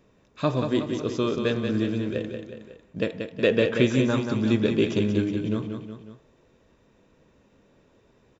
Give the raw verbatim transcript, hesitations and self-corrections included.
half of it is also them believing that that, that, that they're crazy enough to believe that they can do it, you know?